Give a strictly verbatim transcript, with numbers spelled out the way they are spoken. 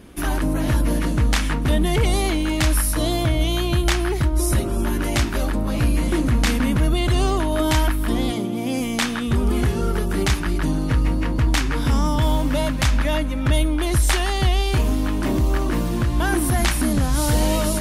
Gonna hear you sing, sing my name the way you do. Baby, when we do our thing, when we do the things we do. Oh, baby girl, you make me sing my sexy love.